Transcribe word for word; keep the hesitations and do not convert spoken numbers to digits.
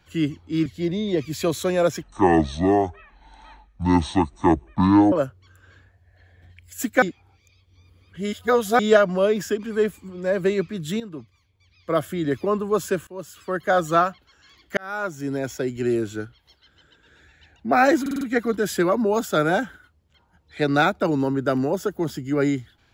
que ele queria, que seu sonho era se casar nessa capela. Se casar. E a mãe sempre veio, né, veio pedindo para a filha, quando você for, for casar, case nessa igreja. Mas o que aconteceu? A moça, né? Renata, o nome da moça, conseguiu aí